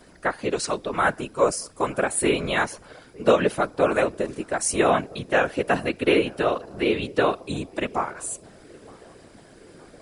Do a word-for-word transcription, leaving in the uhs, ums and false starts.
cajeros automáticos, contraseñas, doble factor de autenticación y tarjetas de crédito, débito y prepagas.